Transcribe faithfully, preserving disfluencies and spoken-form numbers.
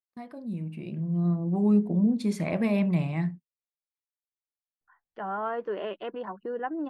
Thấy có nhiều chuyện ờ, vui cũng muốn chia sẻ với em nè. Trời ơi, tụi em, em đi học vui lắm